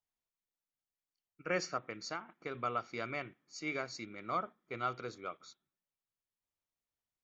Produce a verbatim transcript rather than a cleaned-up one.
Res fa pensar que el balafiament siga ací menor que en altres llocs.